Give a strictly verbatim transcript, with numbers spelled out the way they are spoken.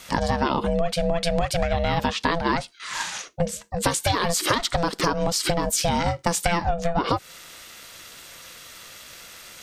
Also der war auch ein Multi, Multi, Multimillionär, der war steinreich. Und was der alles falsch gemacht haben muss finanziell, dass der irgendwie überhaupt